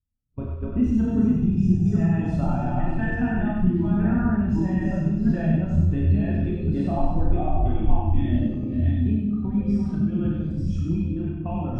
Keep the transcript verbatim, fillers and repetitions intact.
But this is a pretty decent sample size. And if that's not enough, you want to understand that they can get the software up and increase its ability to sweeten the colors.